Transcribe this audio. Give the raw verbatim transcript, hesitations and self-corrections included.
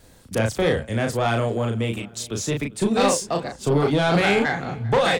That's fair, and that's why I don't want to make it specific to this. Oh, okay. So we're, you know what okay, I mean? Okay, okay. But